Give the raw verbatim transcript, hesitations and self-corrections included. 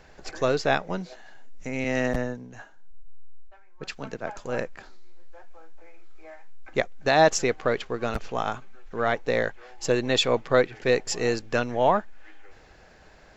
Let's close that one. And which one did I click? Yeah, that's the approach we're going to fly right there. So the initial approach fix is Dunwar.